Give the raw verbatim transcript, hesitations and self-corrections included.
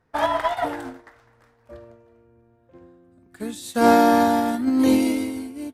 'Cause I need